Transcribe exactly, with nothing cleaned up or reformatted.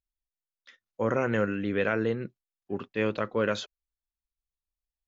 Horra neoliberalen urteotako erasoa.